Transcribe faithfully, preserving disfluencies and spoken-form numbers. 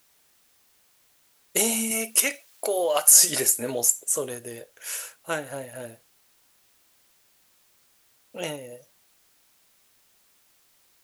ええ、結構暑いですね、もう、そそれで。はいはいはい。ええ。